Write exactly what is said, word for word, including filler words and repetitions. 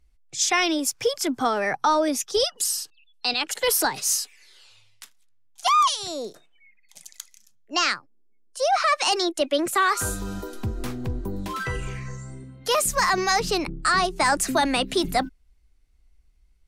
Shiny's Pizza Parlor always keeps an extra slice. Yay! Now, do you have any dipping sauce? Guess what emotion I felt when my pizza